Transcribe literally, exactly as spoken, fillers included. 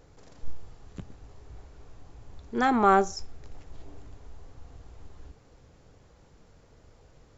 намаз